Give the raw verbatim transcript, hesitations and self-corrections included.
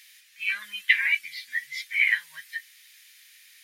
The only tribesman spare was the